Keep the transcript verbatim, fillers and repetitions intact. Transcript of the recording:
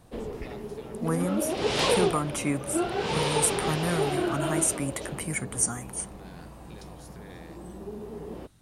Williams, Kilburn tubes were used primarily on high-speed computer designs.